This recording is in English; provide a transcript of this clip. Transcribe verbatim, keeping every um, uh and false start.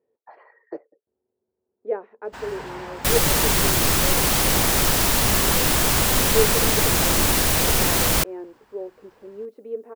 Yeah, absolutely. You know, with the and will continue to be impacted